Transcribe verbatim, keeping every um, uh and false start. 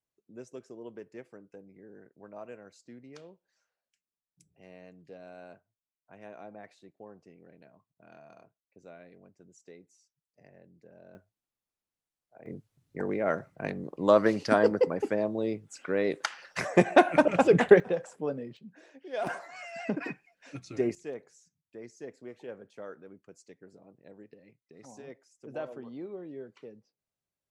this looks a little bit different than your, we're not in our studio. And uh, I ha I'm actually quarantining right now because uh, I went to the States, and uh, I here we are. I'm loving time with my family. It's great. That's a great explanation. Yeah. Day right. six. Day six. We actually have a chart that we put stickers on every day. Day oh. six. Is that for you or your kids?